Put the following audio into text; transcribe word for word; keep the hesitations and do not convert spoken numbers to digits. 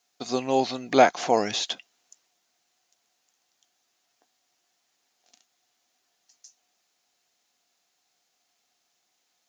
of the northern Black Forest.